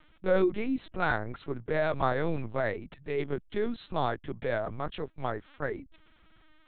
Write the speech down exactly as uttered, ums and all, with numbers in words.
Though these planks would bear my own weight, they were too slight to bear much of my freight.